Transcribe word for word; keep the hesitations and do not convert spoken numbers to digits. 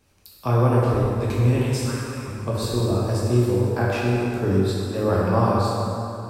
Ironically, the community's claim of Sula as evil actually improves their own lives.